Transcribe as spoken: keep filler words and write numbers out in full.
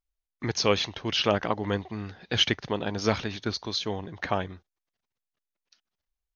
Mit solchen Totschlagargumenten erstickt man eine sachliche Diskussion im Keim.